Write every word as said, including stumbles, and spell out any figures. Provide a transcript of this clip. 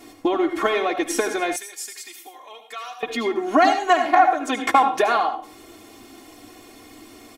Lord, we pray like it says in Isaiah sixty-four, oh God, that you would rend the heavens and come down.